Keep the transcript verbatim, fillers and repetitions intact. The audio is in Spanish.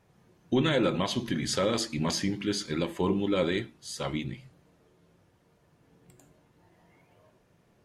Una de las más utilizadas y más simples es la fórmula de Sabine.